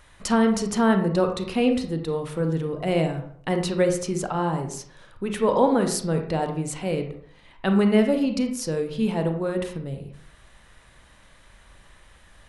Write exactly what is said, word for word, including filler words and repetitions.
Time to time the doctor came to the door for a little air, and to rest his eyes, which were almost smoked out of his head, and whenever he did so he had a word for me.